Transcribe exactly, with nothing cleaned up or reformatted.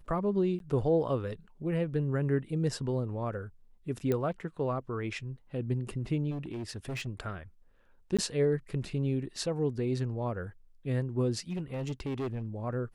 Probably the whole of it would have been rendered immiscible in water if the electrical operation had been continued a sufficient time. This air continued several days in water, and was even agitated in water